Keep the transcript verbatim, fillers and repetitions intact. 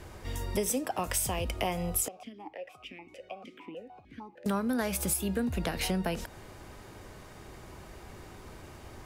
The zinc oxide and centella extract in the cream help normalize the sebum production by